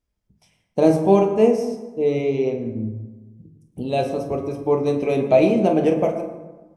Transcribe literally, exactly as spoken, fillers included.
Transportes, eh, los transportes por dentro del país, la mayor parte.